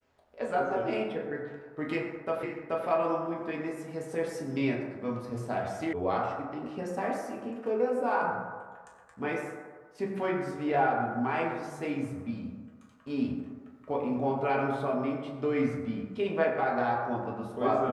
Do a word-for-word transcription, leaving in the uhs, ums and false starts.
Exatamente, é por- porque tá, fe- tá falando muito aí desse ressarcimento, que vamos ressarcir. Eu acho que tem que ressarcir quem foi lesado. Mas se foi desviado mais de seis bi e co- encontraram somente dois bi, quem vai pagar a conta dos Pois quatro?